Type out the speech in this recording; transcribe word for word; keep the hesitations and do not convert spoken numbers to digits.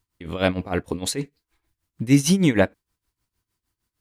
vraiment pas à le prononcer, désigne la